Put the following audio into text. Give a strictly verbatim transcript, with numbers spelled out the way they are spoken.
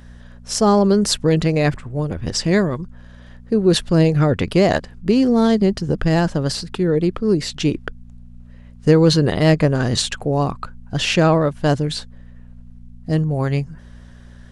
Solomon, sprinting after one of his harem, who was playing hard to get, beelined into the path of a security police jeep. There was an agonized squawk, a shower of feathers, and mourning.